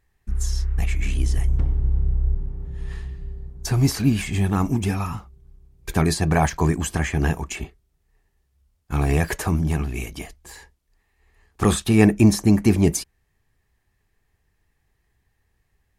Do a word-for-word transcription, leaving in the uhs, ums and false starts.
než žízeň. Co myslíš, že nám udělá? Ptali se Bráškovi ustrašené oči. Ale jak to měl vědět? Prostě jen instinktivně cítil.